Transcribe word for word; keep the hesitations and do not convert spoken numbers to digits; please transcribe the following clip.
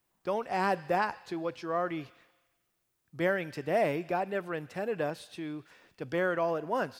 Don't add that to what you're already bearing today. God never intended us to, to bear it all at once.